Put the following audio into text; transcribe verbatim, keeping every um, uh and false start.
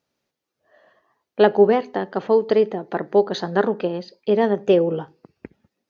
La coberta, que fou treta per por que s'enderroqués, era de teula.